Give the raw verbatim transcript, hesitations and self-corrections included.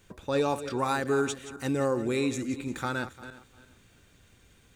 playoff drivers, and there are ways that you can kind of